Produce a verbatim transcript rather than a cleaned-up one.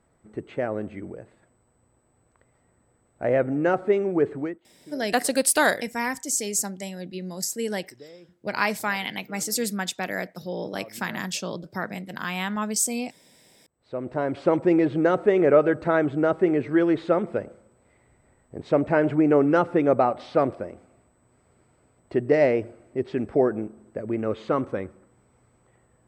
to challenge you with. I have nothing with which to... like that's a good start. If I have to say something, it would be mostly like what I find, and like my sister's much better at the whole like financial department than I am, obviously. Sometimes something is nothing, at other times nothing is really something. And sometimes we know nothing about something. Today, it's important that we know something